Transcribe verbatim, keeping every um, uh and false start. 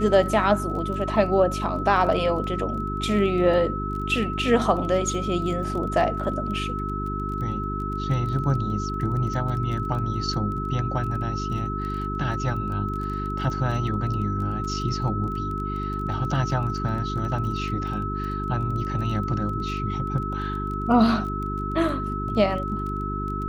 的家族就是太过强大了，也有这种制约制制衡的这些因素在，可能是。对，所以如果你比如你在外面帮你守边关的那些大将啊，他突然有个女儿奇丑无比，然后大将突然说让你娶她啊，你可能也不得不娶。啊、哦，天哪！